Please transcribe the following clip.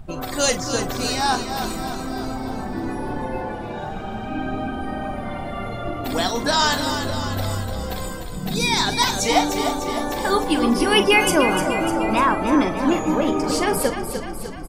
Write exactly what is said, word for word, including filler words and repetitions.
Good, Sophia. Well done. Yeah, that's it. Hope you enjoyed your tour. Now Luna can't wait to show Sophia.